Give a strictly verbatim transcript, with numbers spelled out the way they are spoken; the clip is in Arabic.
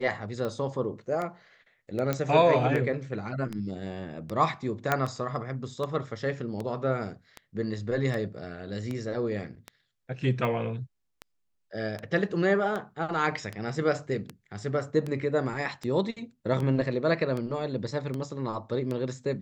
سياحه، فيزا سفر وبتاع، اللي انا اسافر اه، اي ايوه. مكان في العالم آه، براحتي وبتاع. انا الصراحه بحب السفر، فشايف الموضوع ده بالنسبه لي هيبقى لذيذ قوي يعني. اكيد طبعا. آه، تالت امنيه بقى انا عكسك، انا هسيبها استبن، هسيبها استبن كده معايا احتياطي، رغم ان خلي بالك انا من النوع اللي بسافر مثلا على الطريق من غير استبن.